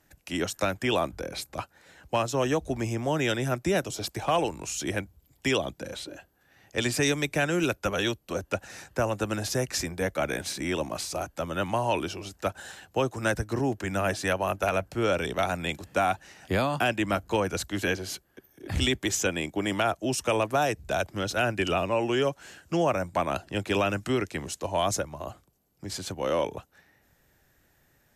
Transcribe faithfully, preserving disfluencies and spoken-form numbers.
jostain tilanteesta, vaan se on joku, mihin moni on ihan tietoisesti halunnut siihen tilanteeseen. Eli se ei ole mikään yllättävä juttu, että täällä on tämmöinen seksin dekadenssi ilmassa, että tämmöinen mahdollisuus, että voi kun näitä groupinaisia vaan täällä pyörii vähän niin kuin tämä Andy McCoy tässä kyseisessä klipissä, niin, kuin, niin mä uskallan väittää, että myös Andyllä on ollut jo nuorempana jonkinlainen pyrkimys tuohon asemaan, missä se voi olla.